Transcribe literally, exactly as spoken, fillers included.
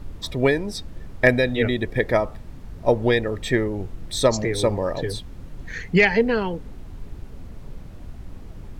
wins, and then you yeah. need to pick up a win or two some, somewhere else. Too. Yeah, I know.